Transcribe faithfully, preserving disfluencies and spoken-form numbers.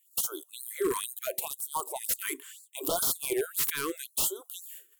true. We were on TED Talks Mark last night. Investigators found that two